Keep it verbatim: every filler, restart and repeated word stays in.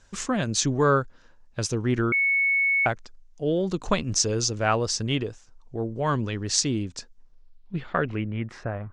friends who were, as the reader expected, old acquaintances of Alice and Edith, were warmly received. We hardly need say